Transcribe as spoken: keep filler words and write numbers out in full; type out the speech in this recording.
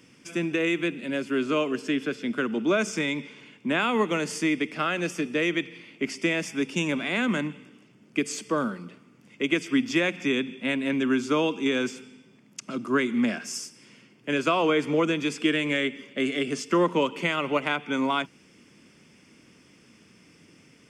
in David, and as a result received such an incredible blessing. Now we're going to see the kindness that David extends to the king of Ammon gets spurned. It gets rejected, and, and the result is a great mess. And as always, more than just getting a, a, a historical account of what happened in life,